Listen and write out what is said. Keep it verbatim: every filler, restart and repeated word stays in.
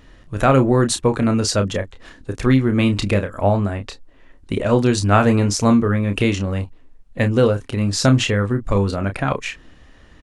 Without a word spoken on the subject, the three remained together all night, the elders nodding and slumbering occasionally, and Lilith getting some share of repose on a couch.